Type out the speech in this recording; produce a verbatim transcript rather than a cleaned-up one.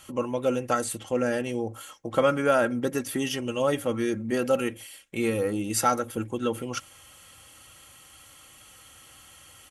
البرمجة اللي انت عايز تدخلها يعني و... وكمان بيبقى امبيدد في جيميناي، فبيقدر ي... يساعدك في الكود لو في مشكلة.